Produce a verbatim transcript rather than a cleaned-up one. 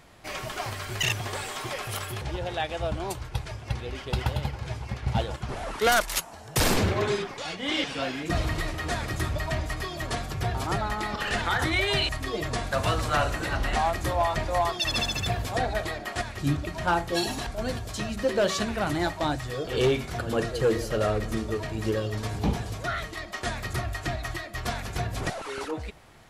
ये है लाके तो नो गेड़ी चली है आ जाओ क्लैप हां जी हां जी डबल जार आठ सौ आठ सौ आठ ठीक ठाक है उन्हें चीज दे दर्शन कराने आप आज एक मच्छर सलाद दी रोटी जड़ा